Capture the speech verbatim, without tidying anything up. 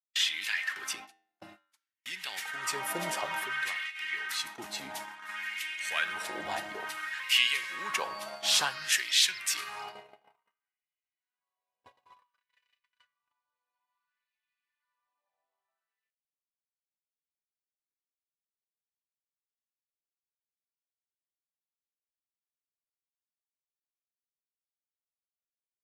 时代途径。引导空间分层分段，有序布局，环湖漫游，体验五种山水胜景。